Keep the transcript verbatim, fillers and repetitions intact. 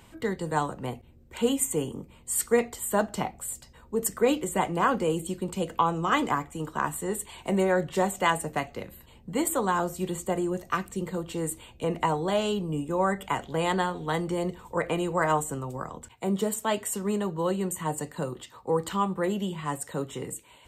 character development, pacing, script subtext. What's great is that nowadays you can take online acting classes and they are just as effective. This allows you to study with acting coaches in L A, New York, Atlanta, London, or anywhere else in the world. And just like Serena Williams has a coach or Tom Brady has coaches,